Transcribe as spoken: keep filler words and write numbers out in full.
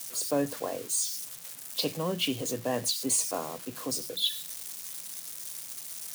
works both ways. Technology has advanced this far because of it.